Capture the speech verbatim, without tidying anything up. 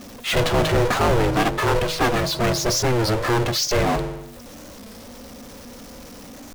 She told her colleague that a pound of feathers weighs the same as a pound of steel.